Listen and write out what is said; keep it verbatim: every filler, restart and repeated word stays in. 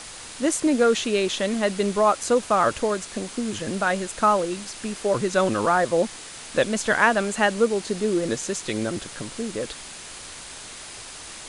This negotiation had been brought so far towards conclusion by his colleagues before his own arrival that Mister Adams had little to do in assisting them to complete it.